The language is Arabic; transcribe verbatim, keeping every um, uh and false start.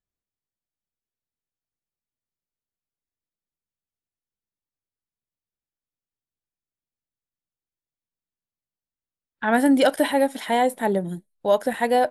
عامة دي اكتر حاجة في الحياة عايزة اتعلمها، واكتر حاجة